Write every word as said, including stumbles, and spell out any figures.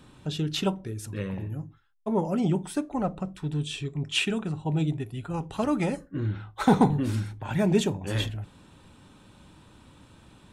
사실 칠억대에 있었거든요. 네. 그러면 아니 역세권 아파트도 지금 칠억에서 허맥인데 네가 팔억에? 음. 말이 안 되죠, 사실은. 네.